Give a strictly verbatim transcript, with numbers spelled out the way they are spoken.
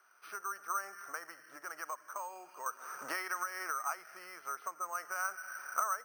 sugary drink, maybe you're going to give up Coke or Gatorade or Ices or something like that. All right.